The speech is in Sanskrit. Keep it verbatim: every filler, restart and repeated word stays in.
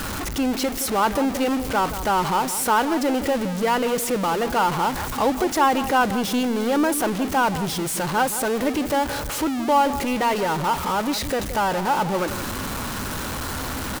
किञ्चित् स्वातन्त्र्यं प्राप्ताः सार्वजनिकविद्यालयस्य बालकाः औपचारिकाभिः नियमसंहिताभिः सह सङ्घटित फुट्बाल् क्रीडायाः आविष्कर्तारः अभवन्।